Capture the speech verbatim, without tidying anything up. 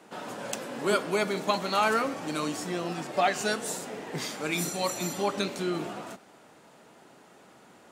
We're, we've been pumping iron. You know, you see on these biceps. Very import, important to